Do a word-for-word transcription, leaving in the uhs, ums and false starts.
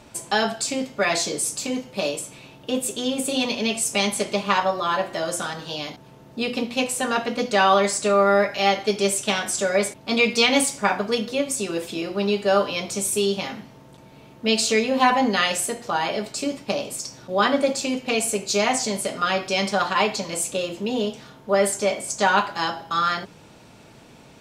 Of toothbrushes, toothpaste. It's easy and inexpensive to have a lot of those on hand. You can pick some up at the dollar store, at the discount stores, and your dentist probably gives you a few when you go in to see him. Make sure you have a nice supply of toothpaste. One of the toothpaste suggestions that my dental hygienist gave me was to stock up on